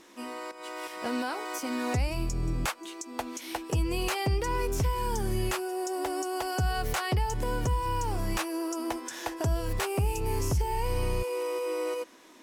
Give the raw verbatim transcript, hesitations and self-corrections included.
A mountain range. In the end I tell you, I find out the value of being a saint.